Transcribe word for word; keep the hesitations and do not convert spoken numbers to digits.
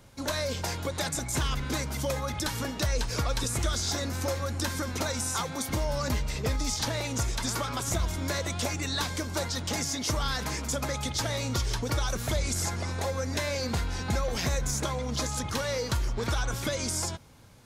But that's a topic for a different day, a discussion for a different place. I was born in these chains, despite my self-medicated lack of education. Tried to make a change without a face or a name. No headstone, just a grave without a face.